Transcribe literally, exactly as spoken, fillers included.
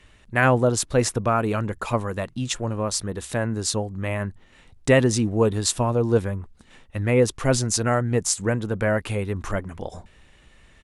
Now let us place the body under cover, that each one of us may defend this old man, dead as he would his father living, and may his presence in our midst render the barricade impregnable."